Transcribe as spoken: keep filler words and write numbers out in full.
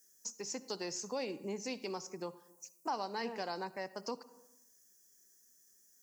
ってセットですごい根付いてますけど、妻はないからなんかやっぱ独